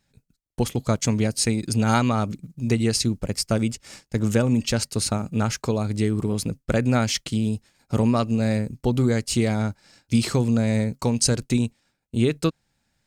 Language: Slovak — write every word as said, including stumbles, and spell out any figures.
poslucháčom viacej známa a vedia si ju predstaviť, tak veľmi často sa na školách dejú rôzne prednášky, hromadné podujatia, výchovné koncerty. Je to